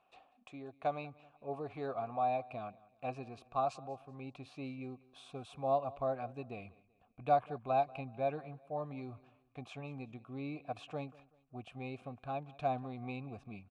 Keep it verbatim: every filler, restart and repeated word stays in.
to your coming over here on my account, as it is possible for me to see you so small a part of the day. But Doctor Black can better inform you concerning the degree of strength which may from time to time remain with me.